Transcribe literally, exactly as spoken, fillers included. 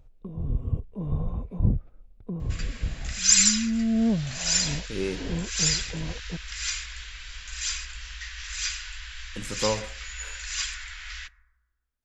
ايه الفطار؟